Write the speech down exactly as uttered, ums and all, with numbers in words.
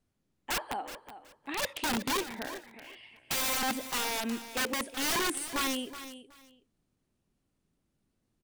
oh, I can be her. And um, it was honestly